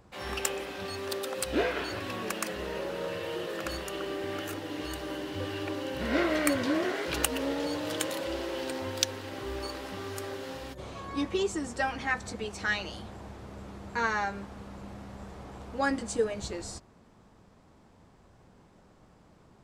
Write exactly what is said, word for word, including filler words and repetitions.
Your pieces don't have to be tiny. Um, one to two inches.